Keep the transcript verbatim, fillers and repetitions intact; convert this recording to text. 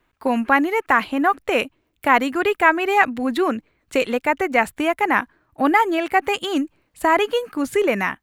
Company ᱨᱮ ᱛᱟᱦᱮᱱ ᱚᱠᱛᱮ ᱠᱟᱹᱨᱤᱜᱚᱨᱤ ᱠᱟᱹᱢᱤ ᱨᱮᱭᱟᱜ ᱵᱩᱡᱩᱱ ᱪᱮᱫ ᱞᱮᱠᱟᱛᱮ ᱡᱟᱹᱥᱛᱤ ᱟᱠᱟᱱᱟ ᱚᱱᱟ ᱧᱮᱞ ᱠᱟᱛᱮ ᱤᱧ ᱥᱟᱹᱨᱤᱜᱮᱧ ᱠᱩᱥᱤ ᱞᱮᱱᱟ ᱾